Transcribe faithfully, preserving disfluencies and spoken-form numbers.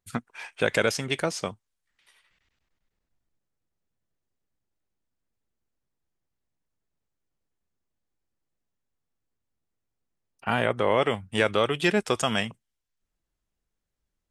Já quero essa indicação. Ah, eu adoro. E adoro o diretor também.